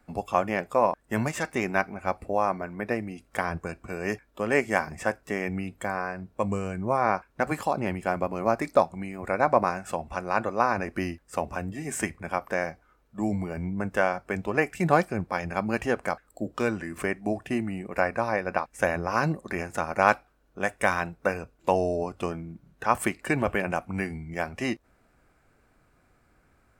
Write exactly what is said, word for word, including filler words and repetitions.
ของพวกเขาเนี่ยก็ยังไม่ชัดเจนนักนะครับเพราะว่ามันไม่ได้มีการเปิดเผยตัวเลขอย่างชัดเจนมีการประเมินว่านักวิเคราะห์เนี่ยมีการประเมินว่า TikTok มีรายได้ประมาณ สองพันล้านดอลลาร์ในปีสองพันยี่สิบนะครับแต่ดูเหมือนมันจะเป็นตัวเลขที่น้อยเกินไปนะครับเมื่อเทียบกับ Google หรือ Facebook ที่มีรายได้ระดับแสนล้านเหรียญสหรัฐและการเติบโตจนทราฟฟิกขึ้นมาเป็นอันดับหนึ่งอย่างที่